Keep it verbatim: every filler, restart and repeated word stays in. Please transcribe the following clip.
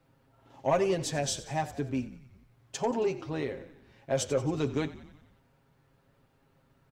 Audience has have to be totally clear as to who the good